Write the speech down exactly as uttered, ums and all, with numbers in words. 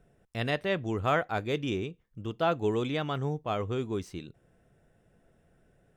এনেতে বুঢ়াৰ আগেদিয়েই দুটা গৰলীয়া মানুহ পাৰ হৈ গৈছিল